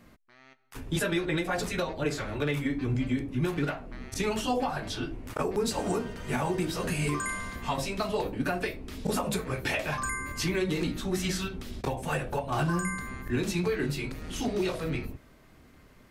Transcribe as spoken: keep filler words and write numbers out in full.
二十秒令你快速知道我哋常用嘅俚語用粵語點樣表達，形容說話很直，有本手本，有碟手碟，好心當作驢肝肺，好心着嚟劈啊！情人眼裏出西施，各花入各眼啊！人情歸人情，樹木要分明。